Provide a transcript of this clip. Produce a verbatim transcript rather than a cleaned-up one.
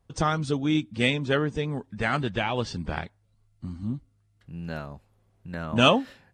times a week, games, everything down to Dallas and back? Mm-hmm. No, no, no.